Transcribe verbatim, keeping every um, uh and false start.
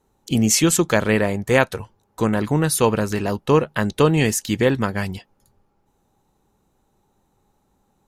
Inició su carrera en teatro, con algunas obras del autor Antonio Esquivel Magaña.